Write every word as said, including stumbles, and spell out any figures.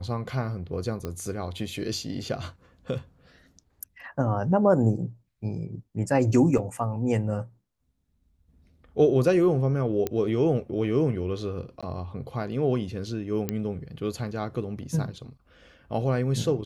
上看很多这样子的资料去学习一下。呃，那么你你你在游泳方面呢？我我在游泳方面，我我游泳我游泳游的是啊、呃很快的，因为我以前是游泳运动员，就是参加各种比赛嗯什么的。然后后来因为嗯受